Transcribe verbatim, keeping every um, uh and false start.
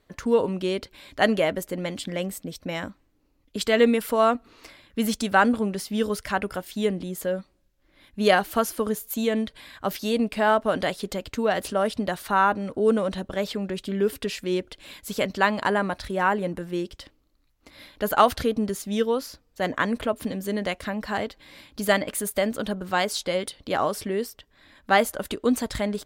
Natur umgeht, dann gäbe es den Menschen längst nicht mehr. Ich stelle mir vor, wie sich die Wanderung des Virus kartografieren ließe, wie er phosphoreszierend auf jeden Körper und Architektur als leuchtender Faden ohne Unterbrechung durch die Lüfte schwebt, sich entlang aller Materialien bewegt. Das Auftreten des Virus, sein Anklopfen im Sinne der Krankheit, die seine Existenz unter Beweis stellt, die er auslöst, weist auf die unzertrennliche